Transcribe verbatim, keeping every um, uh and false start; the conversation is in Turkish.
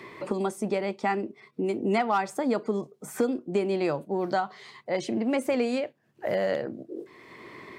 Yapılması gereken ne varsa yapılsın deniliyor burada. Şimdi meseleyi